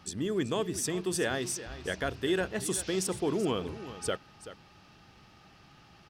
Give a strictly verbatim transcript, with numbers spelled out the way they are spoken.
mil e novecentos reais e a carteira é suspensa por um ano. Se a